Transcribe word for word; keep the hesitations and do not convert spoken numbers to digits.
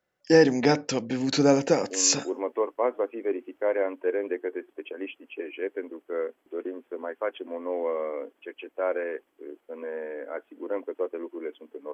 Ieri un gatto ha bevuto dalla tazza. Un următor pas va fi verificarea în teren de către specialiștii C E J, pentru că dorim să mai facem o nouă cercetare, să ne asigurăm că toate lucrurile sunt în ordine.